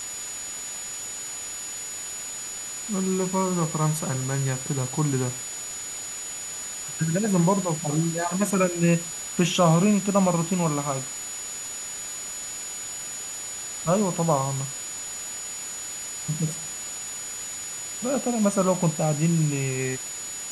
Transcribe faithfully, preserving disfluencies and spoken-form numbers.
اللي برضه فرنسا ألمانيا كده كل ده. لازم برضه الحريق يعني مثلا في الشهرين كده مرتين ولا حاجة. أيوة طبعا. بس لا ترى مثلا لو كنت قاعدين